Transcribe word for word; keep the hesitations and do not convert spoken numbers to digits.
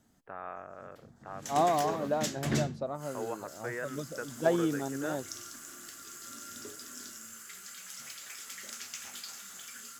بتاع بتاع بطولة اه اه كورة. لا ده هي بصراحة هو ال- حرفيا أصل بص، استاد كورة زي زي ما كده. الناس